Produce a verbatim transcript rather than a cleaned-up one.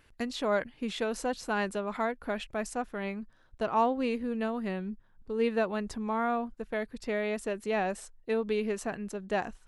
In short, he shows such signs of a heart crushed by suffering that all we who know him believe that when tomorrow the fair Quiteria says yes, it will be his sentence of death.